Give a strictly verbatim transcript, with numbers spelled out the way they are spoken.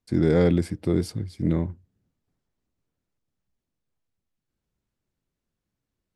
ideales y todo eso, y si no,